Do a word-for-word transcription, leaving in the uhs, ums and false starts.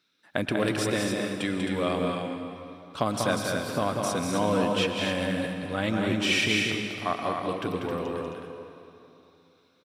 And to what extent do um, concepts and thoughts and knowledge and language shape our outlook to the world?